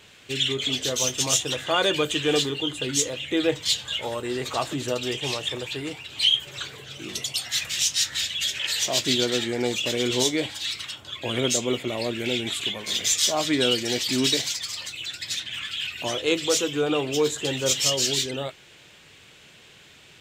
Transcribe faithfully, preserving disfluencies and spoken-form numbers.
एक दो तीन चार पाँच माशाल्लाह सारे बच्चे जो है बिल्कुल सही है, एक्टिव है। और ये काफ़ी ज़्यादा देखें माशाल्लाह से ये काफ़ी ज़्यादा जो है ना परेल हो गया और ये डबल फ्लावर जो है ना विंग्स के ऊपर काफ़ी ज़्यादा जो है क्यूट है। और एक बच्चा जो है ना वो इसके अंदर था, वो जो है ना